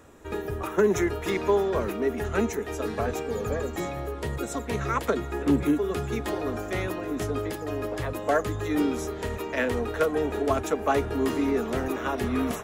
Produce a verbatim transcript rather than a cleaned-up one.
a hundred people or maybe hundreds on bicycle events. This will be hopping. It'll be full of people and families, and people will have barbecues, and will come in to watch a bike movie and learn how to use